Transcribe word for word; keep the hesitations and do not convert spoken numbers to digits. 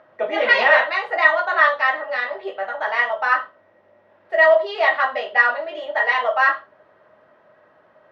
กับพี่อย่างเงี้ยแม่งแสดงว่าตารางการทำงานมันผิดมาตั้งแต่แรกแล้วปะแสดงว่าพี่อะทำเบรกดาวน์ไม่ไม่ดีตั้งแต่แรกแล้วปะ